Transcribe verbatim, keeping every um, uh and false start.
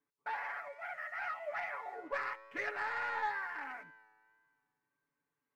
Killing!